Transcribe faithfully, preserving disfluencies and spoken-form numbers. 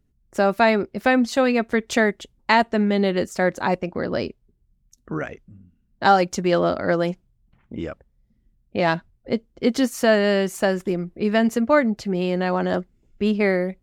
So if I'm if I'm showing up for church at the minute it starts, I think we're late. Right. I like to be a little early. Yep. Yeah. It it just uh, says the event's important to me and I want to be here